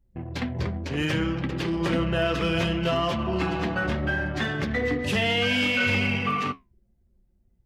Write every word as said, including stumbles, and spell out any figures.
You will never know.